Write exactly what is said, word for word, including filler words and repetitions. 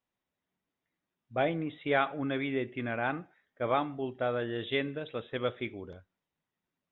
Va iniciar una vida itinerant que va envoltar de llegendes la seva figura.